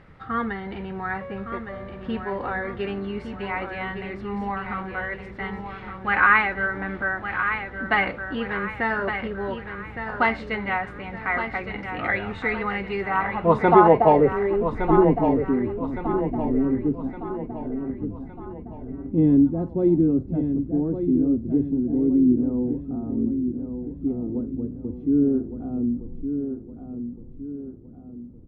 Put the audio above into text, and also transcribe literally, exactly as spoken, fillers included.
common anymore. I think that people are getting used to the idea, and there's more home births than what I ever remember. But even so, people questioned us the entire pregnancy. Are you sure you want to do that? Well, some people call it. Well, some people call it. Well, some people call it. And that's why you do those tests before, so you know the position of the baby. You know, um, you know, you know what what what your um, what your um, what your